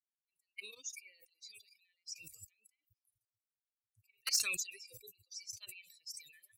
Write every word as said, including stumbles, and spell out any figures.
Entendemos que la televisión regional es importante, que presta un servicio público si está bien gestionada